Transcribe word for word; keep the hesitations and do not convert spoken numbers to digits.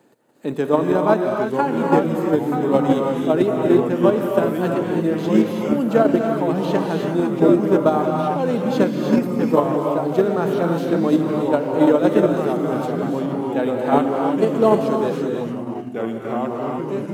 انتظار می‌رود طرحی دقیق دلاری برای ارتقای صنعت انرژی منجر به کاهش هزینه بروز برق برای بیش از بیست هزار مستاجر مسکن اجتماعی در ایالت نیوزالند شود. در این طرح اعلام شده در این طرح